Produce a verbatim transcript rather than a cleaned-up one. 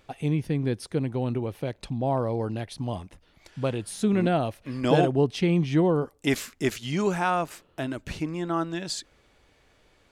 anything that's going to go into effect tomorrow or next month. But it's soon enough no, that it will change your... If if you have an opinion on this,